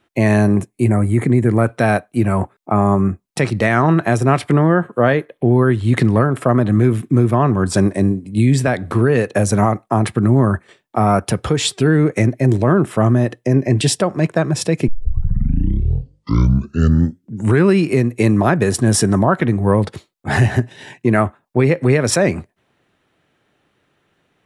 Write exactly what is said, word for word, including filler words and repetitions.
And, you know, you can either let that, you know, um, take you down as an entrepreneur, right? Or you can learn from it and move move onwards and, and use that grit as an entrepreneur uh, to push through and, and learn from it and, and just don't make that mistake again. Um, and really, in, in my business, in the marketing world, you know, we, we have a saying,